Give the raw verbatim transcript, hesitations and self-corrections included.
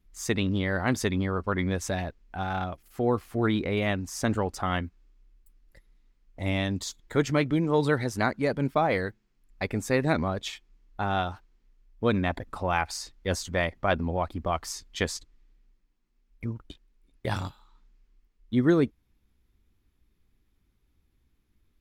sitting here, I'm sitting here recording this at uh, four forty a.m. Central Time. And Coach Mike Budenholzer has not yet been fired. I can say that much. Uh, what an epic collapse yesterday by the Milwaukee Bucks. Just, you, yeah, you really,